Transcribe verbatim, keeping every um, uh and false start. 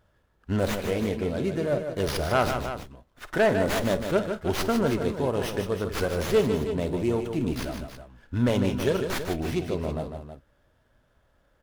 Настроението на лидера е заразно. В крайна сметка, останалите хора ще бъдат заразени от неговия оптимизъм. Мениджър с положителна нагласа